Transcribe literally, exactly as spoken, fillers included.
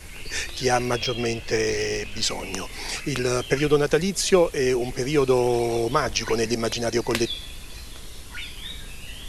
chi ha maggiormente bisogno. Il periodo natalizio è un periodo magico nell'immaginario collettivo.